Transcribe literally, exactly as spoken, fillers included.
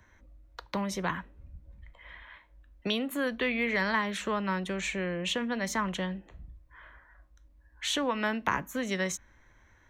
东西吧。名字对于人来说呢，就是身份的象征，是我们把自己的